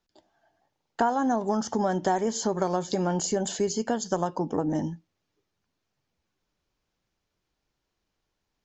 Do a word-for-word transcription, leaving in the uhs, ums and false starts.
Calen alguns comentaris sobre les dimensions físiques de l'acoblament.